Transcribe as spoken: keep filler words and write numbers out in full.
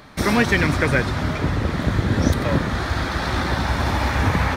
Что можете о нем сказать?